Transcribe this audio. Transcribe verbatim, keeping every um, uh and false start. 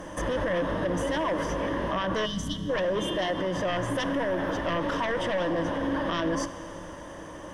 Speakers themselves, uh, there are some ways that there's a subtle uh, cultural and uh,